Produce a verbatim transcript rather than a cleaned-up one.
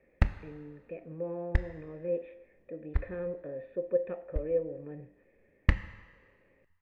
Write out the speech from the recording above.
and get more knowledge to become a super top career woman.